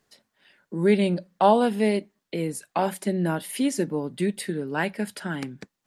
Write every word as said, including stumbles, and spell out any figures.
Reading all of it is often not feasible due to the lack of time.